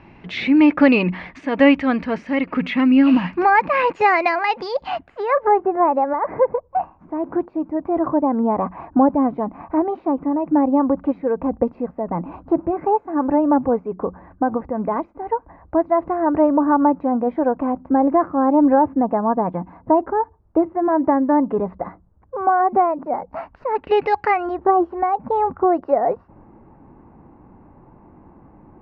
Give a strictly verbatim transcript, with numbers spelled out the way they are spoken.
چی میکنین؟ صدایتان تا سر کوچه میامد. مادر جان آمدی؟ چیه بازی برای من؟ سعی کن چطور رو خودم میارم. مادر جان همین شیطانک مریم بود که شروع کرد به چیخ زدن که بخیز همراه من بازی کو. من گفتم درس دارم، باز رفته همراه محمد جنگ شروع کرد. ملگه خواهرم راست میگه مادر جان. سعی کن دست من دندان گرفته. مادر جان شکل تو قنی پشمکیم کجاست؟